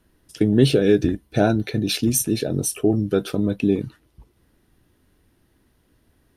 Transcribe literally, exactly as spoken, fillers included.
Bringt Michael die Perlenkette schließlich an das Totenbett von Madeleine.